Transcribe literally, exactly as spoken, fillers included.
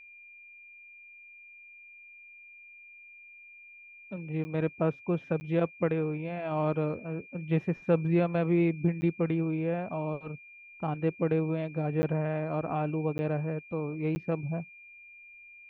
जी मेरे पास कुछ सब्जियां पड़ी हुई हैं, और अ, जैसे सब्जियां में भी भिंडी पड़ी हुई है, और कांदे पड़े हुए हैं, गाजर है और आलू वगैरह है, तो यही सब है।